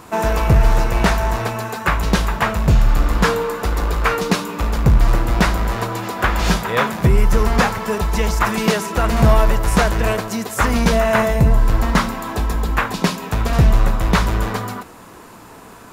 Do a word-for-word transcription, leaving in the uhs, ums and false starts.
Я видел, как то действие становится традицией.